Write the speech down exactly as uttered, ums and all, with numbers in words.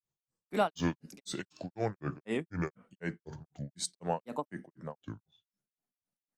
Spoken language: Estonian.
külalised sekkujoonidega jäid tunnistama ja kohvikuid nautima.